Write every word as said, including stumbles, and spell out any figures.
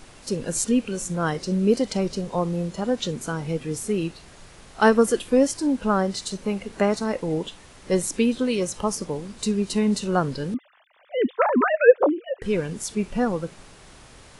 A sleepless night and meditating on the intelligence I had received, I was at first inclined to think that I ought, as speedily as possible, to return to London. Appearance repel the